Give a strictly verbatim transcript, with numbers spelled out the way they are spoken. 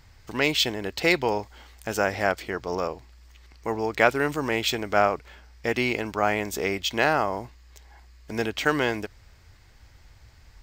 information in a table as I have here below, where we'll gather information about Eddie and Brian's age now and then determine the